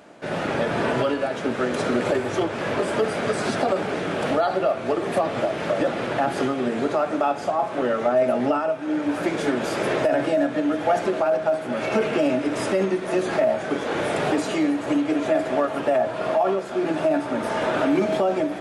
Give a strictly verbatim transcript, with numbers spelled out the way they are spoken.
and what it actually brings to the table. So let's, let's, let's just kind of wrap it up. What are we talking about? Right? Yep, absolutely. We're talking about software, right? A lot of new features that, again, have been requested by the customers. QuickGain, Extended Dispatch, which is huge when you get a chance to work with that. Audio Suite enhancements, a new plugin